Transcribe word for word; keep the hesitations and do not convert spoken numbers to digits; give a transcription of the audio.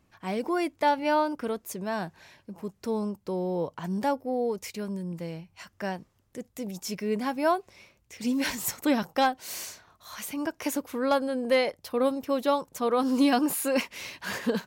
알고 있다면 그렇지만 보통 또 안다고 드렸는데 약간 뜨뜻미지근하면 드리면서도 약간 생각해서 골랐는데 저런 표정, 저런 뉘앙스